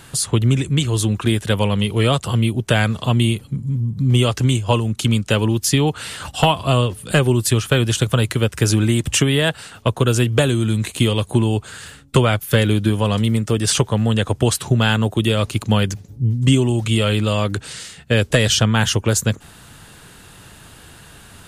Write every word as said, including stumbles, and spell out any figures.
Az, hogy mi, mi hozunk létre valami olyat, ami után, ami miatt mi halunk ki, mint evolúció. Ha az evolúciós fejlődésnek van egy következő lépcsője, akkor az egy belőlünk kialakuló, továbbfejlődő valami, mint ahogy ezt sokan mondják, a poszthumánok, ugye, akik majd biológiailag teljesen mások lesznek,